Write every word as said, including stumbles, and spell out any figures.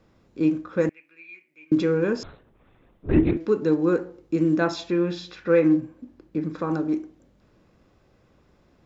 incredibly dangerous when you put the word industrial strength in front of it.